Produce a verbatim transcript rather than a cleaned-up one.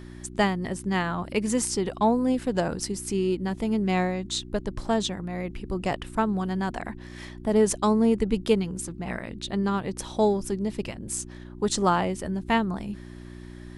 then as now, existed only for those who see nothing in marriage but the pleasure married people get from one another, that is, only the beginnings of marriage, and not its whole significance, which lies in the family.